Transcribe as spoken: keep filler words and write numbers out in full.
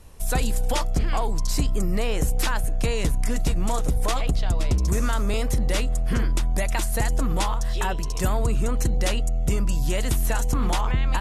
Say you fucked him, oh, cheating ass, toxic ass, good dick motherfucker. With my man today, hmm, back outside tomorrow. Yeah. I be done with him today, then be at his house tomorrow. I